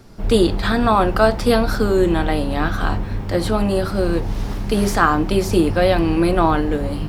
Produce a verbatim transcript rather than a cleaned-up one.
ติถ้านอนก็เที่ยงคืนอะไรอย่างเงี้ยค่ะแต่ช่วงนี้คือตีสามตีสี่ก็ยังไม่นอนเลย